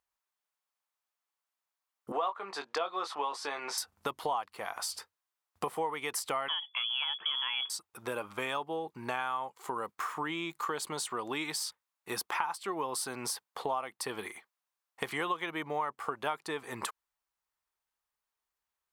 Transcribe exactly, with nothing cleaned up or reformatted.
Welcome to Douglas Wilson's The Plodcast. Before we get started, that available now for a pre-Christmas release is Pastor Wilson's Plodactivity. If you're looking to be more productive in